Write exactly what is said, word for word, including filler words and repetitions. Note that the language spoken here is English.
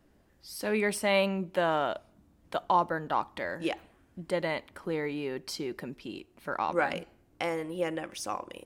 So you're saying the the Auburn doctor yeah. didn't clear you to compete for Auburn? Right, and he had never saw me.